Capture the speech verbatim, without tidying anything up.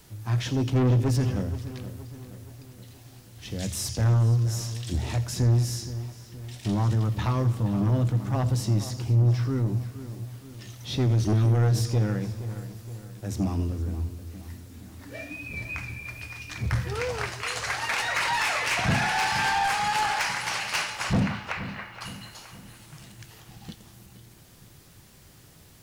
actually came to visit her. She had spells and hexes, and while they were powerful and all of her prophecies came true, she was nowhere as scary as Mama LaRue.